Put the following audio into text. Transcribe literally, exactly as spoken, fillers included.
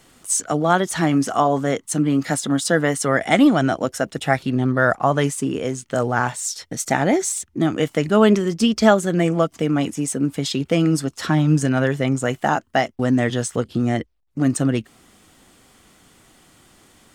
a lot of times all that somebody in customer service or anyone that looks up the tracking number, all they see is the last status. Now, if they go into the details and they look, they might see some fishy things with times and other things like that. But when they're just looking at when somebody